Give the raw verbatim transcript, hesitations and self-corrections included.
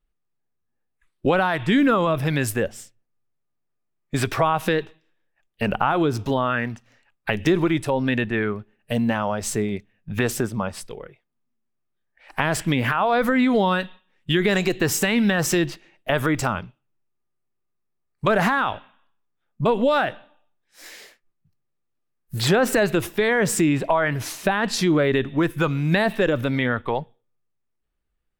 What I do know of him is this. He's a prophet, and I was blind. I did what he told me to do, and now I see. This is my story. Ask me however you want. You're going to get the same message every time. But how? But what? Just as the Pharisees are infatuated with the method of the miracle,